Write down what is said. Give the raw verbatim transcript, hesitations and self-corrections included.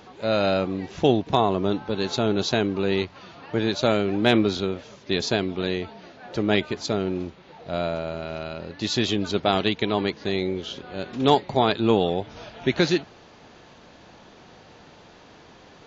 um, full Parliament, but its own assembly, with its own members of the assembly, to make its own uh, decisions about economic things, uh, not quite law, because it